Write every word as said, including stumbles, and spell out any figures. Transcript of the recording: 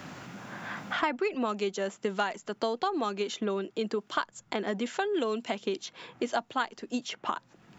Hybrid mortgages divides the total mortgage loan into parts and a different loan package is applied to each part.